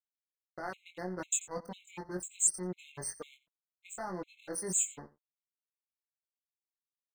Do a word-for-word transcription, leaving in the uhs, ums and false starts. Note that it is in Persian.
بعد بچه‌هاتون رو بفرستین دانشگاه. بفرمایید عزیزم.